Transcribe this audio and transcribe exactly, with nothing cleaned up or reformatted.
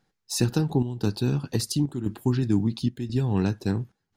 Certains commentateurs estiment que le projet de Wikipédia en latin